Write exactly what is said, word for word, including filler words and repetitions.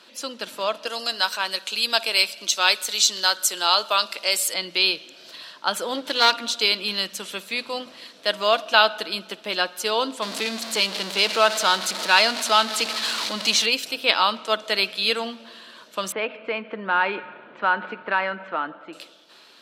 Der Forderungen nach einer klimagerechten Schweizerischen Nationalbank S N B. Als Unterlagen stehen Ihnen zur Verfügung der Wortlaut der Interpellation vom fünfzehnten Februar zweitausenddreiundzwanzig und die schriftliche Antwort der Regierung vom sechzehnten Mai zweitausenddreiundzwanzig.